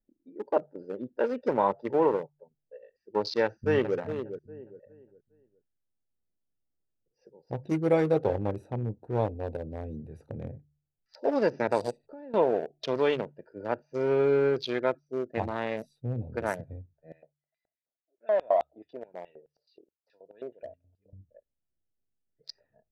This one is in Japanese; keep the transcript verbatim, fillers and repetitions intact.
良かったですね。行った時期も秋頃だったんで、過ごしやすいぐらいの、過ごす。秋ぐらいだとあんまり寒くはまだないんですかね。そうですね、だから北海道ちょうどいいのってくがつ、じゅうがつ手あ、前そうなんぐらいなのですね。で、ぐらいは雪もないですし、ちょうどいいぐらいの気温でしたね。